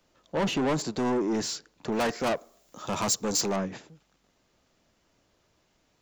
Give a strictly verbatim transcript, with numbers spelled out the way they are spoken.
All she wants to do is to light up her husband's life.